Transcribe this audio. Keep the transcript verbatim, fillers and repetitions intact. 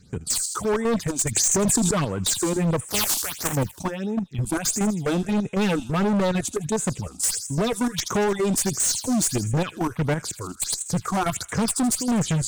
Corient has extensive knowledge spanning the full spectrum of planning, investing, lending, and money management disciplines. Leverage Corient's exclusive network of experts to craft custom solutions